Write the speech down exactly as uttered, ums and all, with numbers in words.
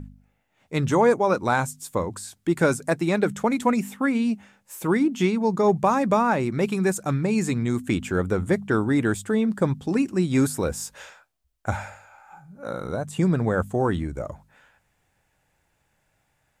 Enjoy it while it lasts, folks, because at the end of twenty twenty-three, three G will go bye-bye, making this amazing new feature of the Victor Reader stream completely useless. Uh, uh, that's humanware for you, though.